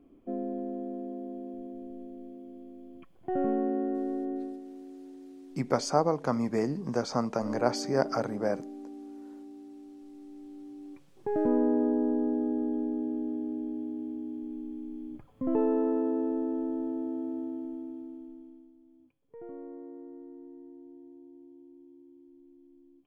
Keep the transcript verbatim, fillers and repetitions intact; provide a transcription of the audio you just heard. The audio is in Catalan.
Hi passava el camí vell de Santa Engràcia a Rivert.